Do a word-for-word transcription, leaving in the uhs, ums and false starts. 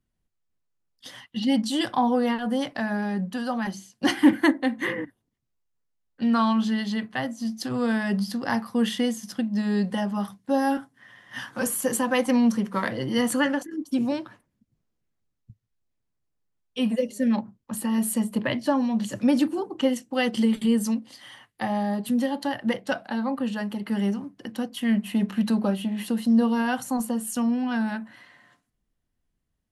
J'ai dû en regarder, heu, deux dans ma vie. Non, j'ai j'ai pas du tout, heu, du tout accroché ce truc de d'avoir peur. Heu, ça ça a pas été mon trip, quoi. Il y a certaines personnes qui vont exactement. Ça ça c'était pas du tout un moment plaisir. Mais du coup, quelles pourraient être les raisons? Heu, tu me diras toi beh, toi, avant que je donne quelques raisons, t toi tu tu es plutôt quoi? Tu es plutôt film d'horreur, sensation, heu?